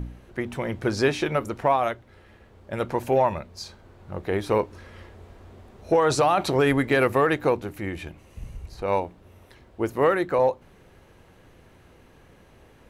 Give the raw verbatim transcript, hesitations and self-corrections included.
between position of the product and the performance. Okay, so horizontally we get a vertical diffusion. So with vertical,